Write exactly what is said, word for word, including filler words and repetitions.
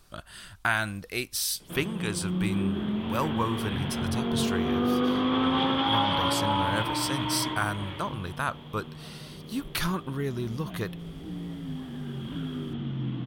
and its fingers have been well woven into the tapestry of modern day cinema ever since. And not only that, but you can't really look at